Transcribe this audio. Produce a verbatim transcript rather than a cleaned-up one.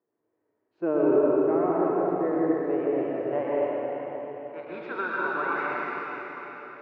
So, John experienced me as a dad. In each of those relations,